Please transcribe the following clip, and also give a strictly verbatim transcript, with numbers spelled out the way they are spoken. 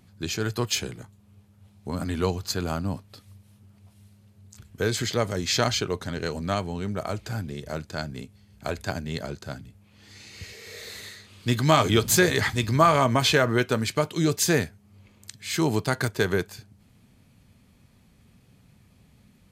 לשאלת עוד שאלה. הוא אומר, אני לא רוצה לענות. באיזשהו שלב האישה שלו כנראה עונה ואומרים לה, אל תעני, אל תעני, אל תעני, אל תעני. נגמר, יוצא, נגמר מה שהיה בבית המשפט, הוא יוצא. שוב, אותה כתבת,